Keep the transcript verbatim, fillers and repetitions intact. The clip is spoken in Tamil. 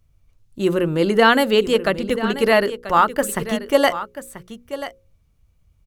இவரு மெலிதான வேட்டிய கட்டிட்டு குளிக்கிறாரு, பாக்க சகிக்கல.